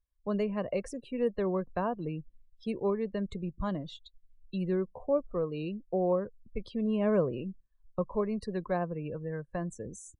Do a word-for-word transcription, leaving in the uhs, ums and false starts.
When they had executed their work badly, he ordered them to be punished, either corporally or pecuniarily, according to the gravity of their offenses.